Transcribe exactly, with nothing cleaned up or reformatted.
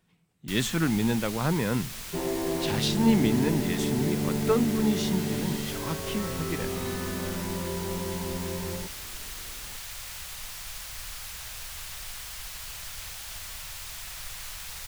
예수를 믿는다고 하면 자신이 믿는 예수님이 어떤 분이신지는 정확히 확인해야 됩니다.